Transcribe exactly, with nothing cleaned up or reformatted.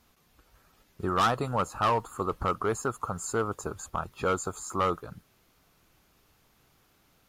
The riding was held for the Progressive Conservatives by Joseph Slogan.